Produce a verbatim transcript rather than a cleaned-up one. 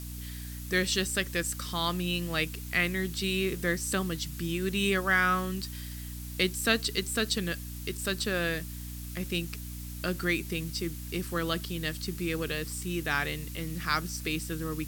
There's just like this calming like energy. There's so much beauty around. It's such it's such an it's such a I think a great thing to, if we're lucky enough to be able to see that and, and have spaces where we